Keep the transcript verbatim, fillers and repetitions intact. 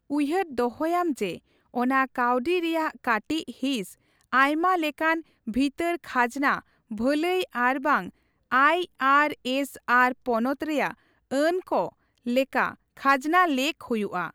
ᱩᱭᱦᱟᱹᱨ ᱫᱚᱦᱚᱭᱟᱢ ᱡᱮ ᱚᱱᱟ ᱠᱟᱹᱣᱰᱤ ᱨᱮᱭᱟᱜ ᱠᱟᱴᱤᱪ ᱦᱤᱸᱥ ᱟᱭᱢᱟ ᱞᱮᱠᱟᱱ ᱵᱷᱤᱛᱟᱹᱨ ᱠᱷᱟᱡᱱᱟ ᱵᱷᱟᱹᱞᱟᱹᱭ ᱟᱨᱵᱟᱝ ᱟᱭᱹ ᱟᱨᱹ ᱮᱥ ᱟᱨ ᱯᱚᱱᱚᱛ ᱨᱮᱭᱟᱜ ᱟᱹᱱ ᱠᱚ ᱞᱮᱠᱟ ᱠᱷᱟᱡᱱᱟ ᱞᱮᱠ ᱦᱩᱭᱩᱜᱼᱟ ᱾